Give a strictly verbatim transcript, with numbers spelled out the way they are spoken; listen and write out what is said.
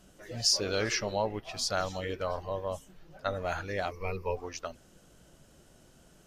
این صدای شما بود که سرمایه‌دارها را در وهله اول با وجدان